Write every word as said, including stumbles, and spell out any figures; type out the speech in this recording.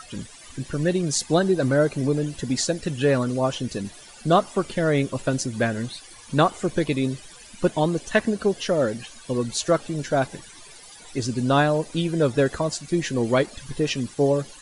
in permitting splendid American women to be sent to jail in Washington, not for carrying offensive banners, not for picketing, but on the technical charge of obstructing traffic, is a denial even of their constitutional right to petition for